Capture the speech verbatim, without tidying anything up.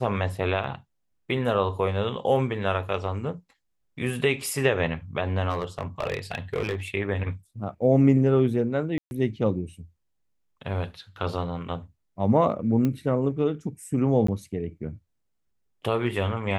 Sen mesela bin liralık oynadın, on bin lira kazandın. Yüzde ikisi de benim. Benden alırsam parayı, sanki öyle bir şey benim. Ha, on bin lira üzerinden de yüzde iki alıyorsun. Evet, kazanandan. Ama bunun için anladığım kadarıyla çok sürüm olması gerekiyor. Tabii canım,